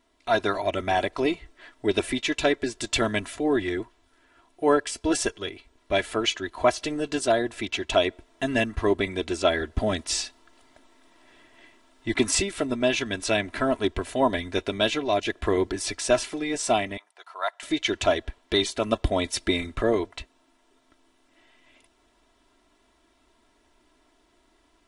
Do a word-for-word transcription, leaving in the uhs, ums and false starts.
either automatically, where the feature type is determined for you, or explicitly, by first requesting the desired feature type and then probing the desired points. You can see from the measurements I am currently performing that the Measure Logic probe is successfully assigning the correct feature type based on the points being probed.